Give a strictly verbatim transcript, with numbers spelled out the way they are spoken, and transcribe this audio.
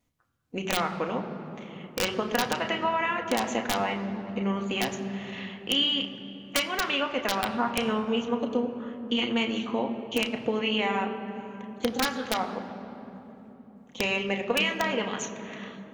mi trabajo, ¿no? El contrato que tengo ahora ya se acaba en, en unos días y tengo un amigo que trabaja en lo mismo que tú y él me dijo que podía entrar a su trabajo, que él me recomienda y demás.